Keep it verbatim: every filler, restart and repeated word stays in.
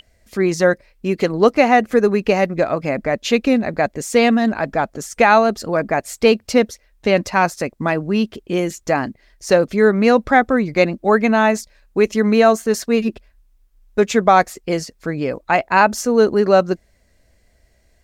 freezer. You can look ahead for the week ahead and go, okay, I've got chicken, I've got the salmon, I've got the scallops, oh, I've got steak tips. Fantastic. My week is done. So if you're a meal prepper, you're getting organized with your meals this week, ButcherBox is for you. I absolutely love the